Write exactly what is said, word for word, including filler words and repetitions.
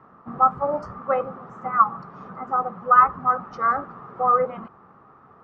muffled, grating sound, and saw the black mark jerk forward and